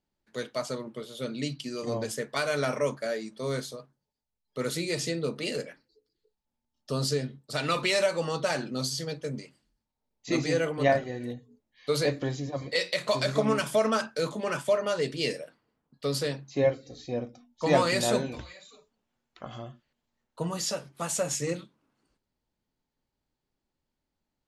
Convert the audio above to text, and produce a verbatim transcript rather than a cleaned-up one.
después pasa por un proceso en líquido donde oh. separa la roca y todo eso, pero sigue siendo piedra. Entonces, o sea, no piedra como tal, no sé si me entendí. Sí, no sí, piedra como ya, tal. Ya, ya. Entonces, es, precisamente, es, es, precisamente. es como una forma, es como una forma de piedra. Entonces, cierto, cierto. ¿Cómo sí, eso? Final... Ajá. ¿Cómo esa pasa a ser